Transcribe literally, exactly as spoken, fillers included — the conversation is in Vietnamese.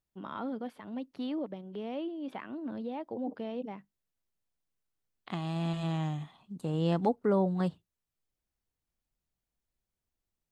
Mở rồi có sẵn máy chiếu và bàn ghế sẵn nữa, giá cũng ok ấy bà. À, vậy book luôn đi.